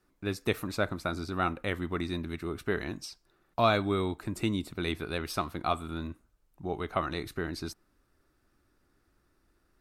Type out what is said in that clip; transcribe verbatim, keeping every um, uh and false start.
there's different circumstances around everybody's individual experience, I will continue to believe that there is something other than what we're currently experiencing.